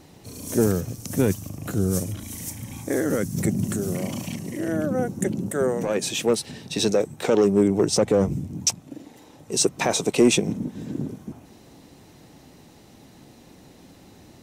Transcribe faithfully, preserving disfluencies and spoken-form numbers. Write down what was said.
Girl, good girl. You're a good girl. You're a good girl. Right, so she wants, she's in that cuddly mood where it's like a, it's a pacification.